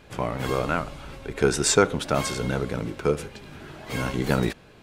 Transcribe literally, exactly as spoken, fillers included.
firing a bow and arrow, because the circumstances are never going to be perfect. You know, you're going to be